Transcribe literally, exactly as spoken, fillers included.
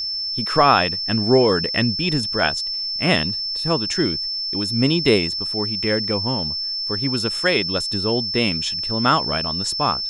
He cried and roared and beat his breast, and, to tell the truth, it was many days before he dared go home, for he was afraid lest his old dame should kill him outright on the spot.